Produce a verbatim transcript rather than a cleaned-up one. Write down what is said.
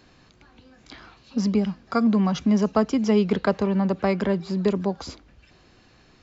сбер как думаешь мне заплатить за игры которые надо поиграть в sberbox